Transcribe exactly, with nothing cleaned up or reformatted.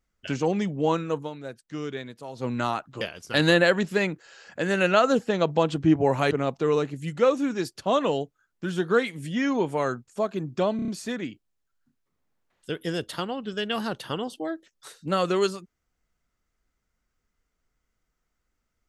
There's only one of them that's good, and it's also not good. Yeah, it's not and then everything, and then another thing a bunch of people were hyping up. They were like, if you go through this tunnel, there's a great view of our fucking dumb city. They're in the tunnel? Do they know how tunnels work? No, there was... A-